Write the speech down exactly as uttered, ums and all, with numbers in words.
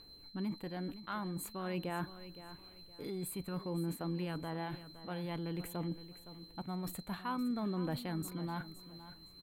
Man är inte den ansvariga i situationen som ledare vad det gäller liksom att man måste ta hand om de där känslorna